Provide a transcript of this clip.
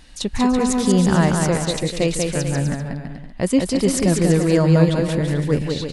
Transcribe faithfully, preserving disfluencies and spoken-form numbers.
Power's keen eye searched her face for a moment, as if to discover the real motive for her wish.